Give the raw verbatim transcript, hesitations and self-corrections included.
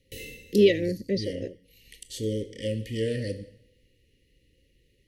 Yeah, I saw yeah. it. So um, Pierre had